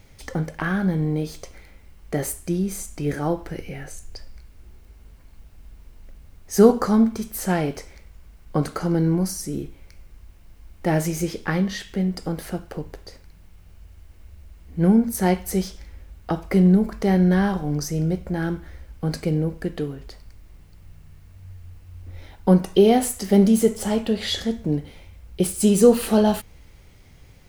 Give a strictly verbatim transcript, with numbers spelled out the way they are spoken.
und ahnen nicht, dass dies die Raupe ist. So kommt die Zeit, und kommen muss sie, da sie sich einspinnt und verpuppt. Nun zeigt sich, ob genug der Nahrung sie mitnahm und genug Geduld. Und erst wenn diese Zeit durchschritten, ist sie so voller